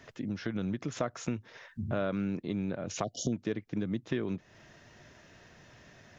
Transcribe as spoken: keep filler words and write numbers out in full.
im schönen Mittelsachsen, mhm. ähm, in Sachsen direkt in der Mitte und